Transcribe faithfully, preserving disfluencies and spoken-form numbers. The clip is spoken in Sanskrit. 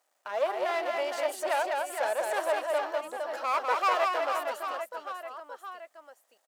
अयर्लैण्ड् देशस्य सरसहरितं दुःखापहारकमस्ति।